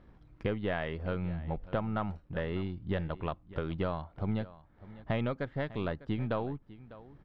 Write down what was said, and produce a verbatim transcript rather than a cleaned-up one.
kéo dài hơn một trăm năm để giành độc lập, tự do, thống nhất. Hay nói cách khác là chiến đấu